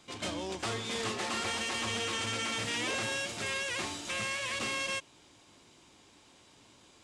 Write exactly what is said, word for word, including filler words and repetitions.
over you.